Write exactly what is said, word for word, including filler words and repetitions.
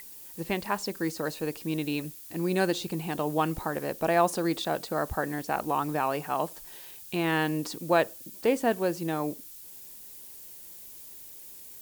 is a fantastic resource for the community, and we know that she can handle one part of it. But I also reached out to our partners at Long Valley Health, and what they said was, you know,